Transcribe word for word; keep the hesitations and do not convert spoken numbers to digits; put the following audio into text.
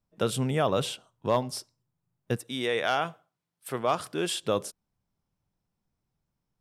dat is nog niet alles, want het I A A verwacht dus dat